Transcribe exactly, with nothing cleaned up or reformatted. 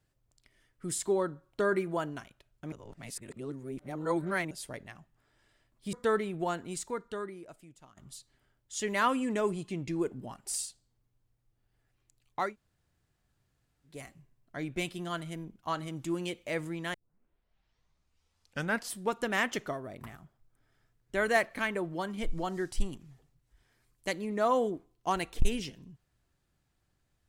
who scored thirty one night. I mean, you'll agree. I'm writing this right now. He's thirty-one. He scored thirty a few times. So now you know he can do it once. Are you, again, are you banking on him on him doing it every night? And that's what the Magic are right now. They're that kind of one-hit wonder team that you know on occasion